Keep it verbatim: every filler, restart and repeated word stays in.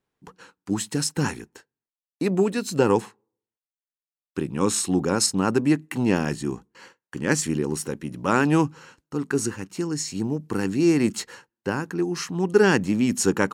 Пусть оставит, и будет здоров. Принес слуга снадобье к князю. Князь велел истопить баню, только захотелось ему проверить, так ли уж мудра девица, как